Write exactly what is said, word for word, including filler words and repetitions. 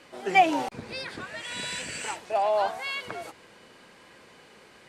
Nej! Bra!